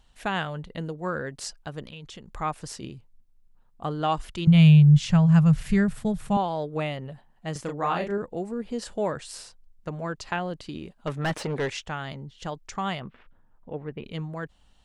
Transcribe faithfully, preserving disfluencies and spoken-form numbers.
found in the words of an ancient prophecy. A lofty name shall have a fearful fall when, as the rider over his horse, the mortality of Metzengerstein shall triumph over the immortality